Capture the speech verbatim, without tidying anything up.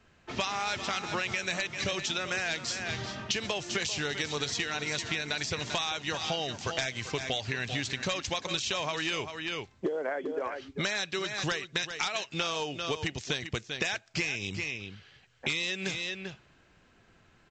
Five, time to bring in the head coach of them Ags, Jimbo Fisher, again with us here on E S P N ninety-seven point five, your home for Aggie football here in Houston. Coach, welcome to the show. How are you? How are you? Good. How you doing? Man, doing great. Man, I don't know what people think, but that game in